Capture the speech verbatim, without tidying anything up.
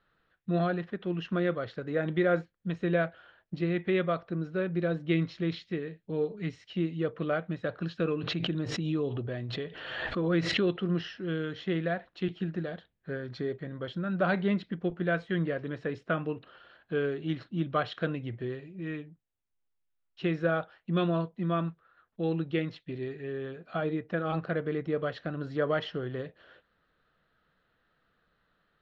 muhalefet oluşmaya başladı. Yani biraz mesela C H P'ye baktığımızda biraz gençleşti. O eski yapılar, mesela Kılıçdaroğlu çekilmesi iyi oldu bence. O eski oturmuş e, şeyler çekildiler e, C H P'nin başından. Daha genç bir popülasyon geldi. Mesela İstanbul e, il, il başkanı gibi. E, Keza İmam, İmamoğlu genç biri. E, ayrıyeten Ankara Belediye Başkanımız Yavaş öyle.